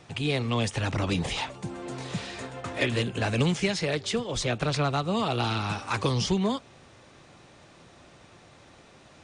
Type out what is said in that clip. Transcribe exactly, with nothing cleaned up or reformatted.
aquí en nuestra provincia. El de, la denuncia se ha hecho o se ha trasladado a, la, a consumo